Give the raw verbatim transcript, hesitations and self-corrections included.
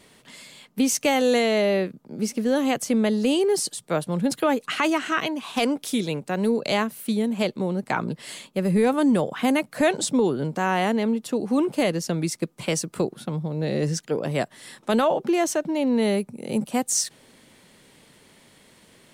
Vi skal, øh, vi skal videre her til Marlenes spørgsmål. Hun skriver, hej, jeg har en hankilling, der nu er fire og en halv måned gammel. Jeg vil høre, hvornår han er kønsmoden. Der er nemlig to hundkatte, som vi skal passe på, som hun øh, skriver her. Hvornår bliver sådan en, øh, en kat